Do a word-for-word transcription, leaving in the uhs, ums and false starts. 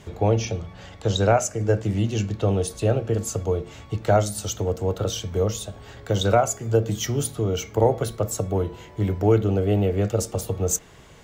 кончено. Каждый раз, когда ты видишь бетонную стену перед собой и кажется, что вот-вот расшибешься. Каждый раз, когда ты чувствуешь пропасть под собой и любое дуновение ветра способно